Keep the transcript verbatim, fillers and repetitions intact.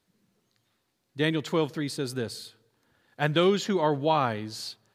Daniel twelve three says this, "And those who are wise